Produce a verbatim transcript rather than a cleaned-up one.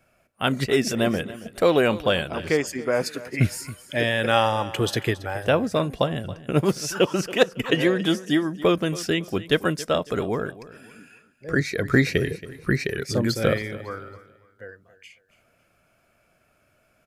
I'm Jason Emmett. Totally unplanned. I'm Casey Masterpiece. And um, Twisted Kid Matt. That was unplanned. It was, it was good. You were just you were both in sync with different stuff, but it worked. Appreciate appreciate it. Appreciate it. It was good stuff. We're